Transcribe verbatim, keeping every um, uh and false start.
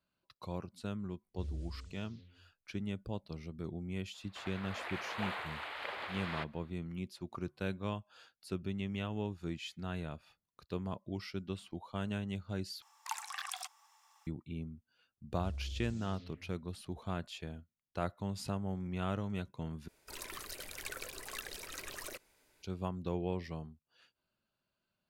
korcem lub pod łóżkiem, czy nie po to, żeby umieścić je na świeczniku. Nie ma bowiem nic ukrytego, co by nie miało wyjść na jaw. Kto ma uszy do słuchania, niechaj słucha im. Baczcie na to, czego słuchacie. Taką samą miarą, jaką wy czy wam dołożą.